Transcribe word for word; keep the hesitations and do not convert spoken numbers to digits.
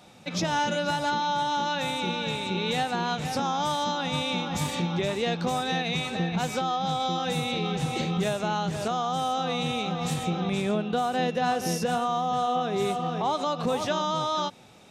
کربلایی یه وقتایی گریه کنه این عزایی، یه وقتایی میون داره دسته هایی. آقا کجا